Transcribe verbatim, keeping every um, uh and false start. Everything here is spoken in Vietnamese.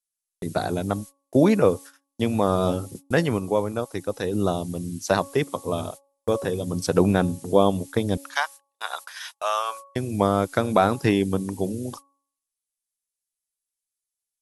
hiện tại là năm cuối rồi, nhưng mà nếu như mình qua bên đó thì có thể là mình sẽ học tiếp, hoặc là có thể là mình sẽ đậu ngành qua một cái ngành khác. Ờ, nhưng mà căn bản thì mình cũng